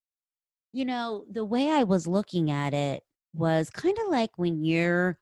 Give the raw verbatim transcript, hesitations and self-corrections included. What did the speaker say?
You know, the way I was looking at it was kind of like when you're